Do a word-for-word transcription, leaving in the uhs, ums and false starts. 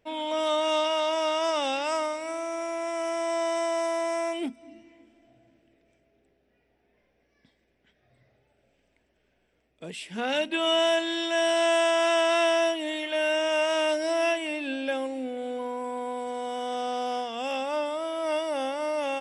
أشهد أن لا إله إلا الله